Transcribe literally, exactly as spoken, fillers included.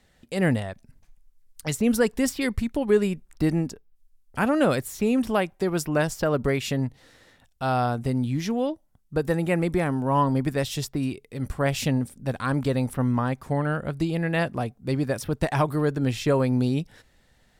internet, it seems like this year people really didn't, I don't know, it seemed like there was less celebration uh, than usual. But then again, maybe I'm wrong. Maybe that's just the impression that I'm getting from my corner of the internet. Like maybe that's what the algorithm is showing me.